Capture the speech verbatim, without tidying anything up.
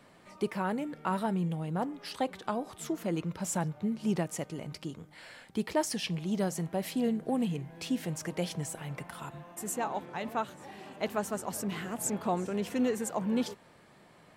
Dekanin Arami Neumann streckt auch zufälligen Passanten Liederzettel entgegen. Die klassischen Lieder sind bei vielen ohnehin tief ins Gedächtnis eingegraben. Es ist ja auch einfach etwas, was aus dem Herzen kommt. Und ich finde, es ist auch nicht